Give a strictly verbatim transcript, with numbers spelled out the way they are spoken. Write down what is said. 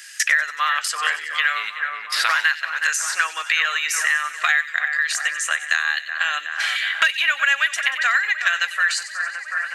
scare them off, so we'll, you know, run at them with a snowmobile, use sound, firecrackers, things like that. Um, but, you know, when I went to Antarctica the first